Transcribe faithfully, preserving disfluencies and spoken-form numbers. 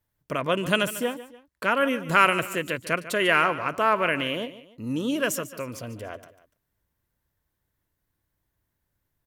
प्रबन्धनस्य, करनिर्धारणस्य च चर्चया वातावरणे नीरसत्वं सञ्जातम्।